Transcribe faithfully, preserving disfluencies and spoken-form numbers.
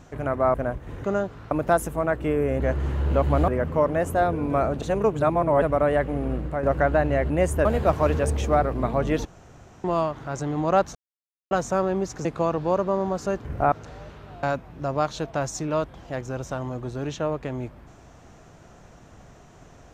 کنه با کنه کنه متاسفانه که لقمان دیگه کار نیست. امروز زمان برای یک پیدا کردن یک نیست به خارج از کشور مهاجر ما از امارات هستم میست که کاربار به ما مساعد در بخش تحصیلات یک ذره سرمایه گذاری شود که می